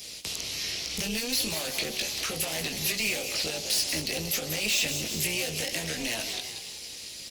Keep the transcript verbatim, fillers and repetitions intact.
The news market provided video clips and information via the internet.